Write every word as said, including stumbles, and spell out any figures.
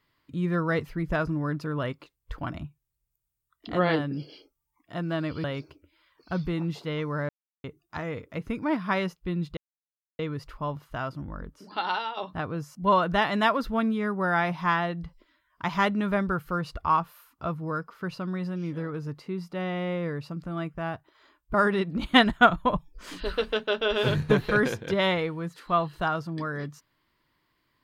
either write three thousand words or like twenty. And right. Then, and then it was like a binge day where I, I, I think my highest binge day was twelve thousand words. Wow. That was, well, that, and that was one year where I had, I had November first off of work for some reason. Either it was a Tuesday or something like that. Started Nano. The first day was twelve thousand words.